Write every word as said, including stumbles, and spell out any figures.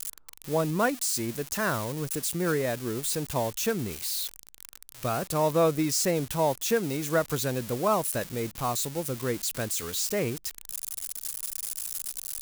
one might see the town with its myriad roofs and tall chimneys. But although these same tall chimneys represented the wealth that made possible the great Spencer estate,